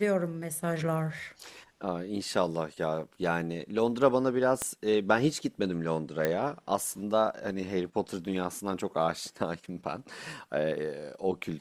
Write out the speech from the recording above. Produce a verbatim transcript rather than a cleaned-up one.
Diyorum mesajlar. Aa, İnşallah ya. Yani Londra bana biraz e, ben hiç gitmedim Londra'ya. Aslında hani Harry Potter dünyasından çok aşinayım ben. E, o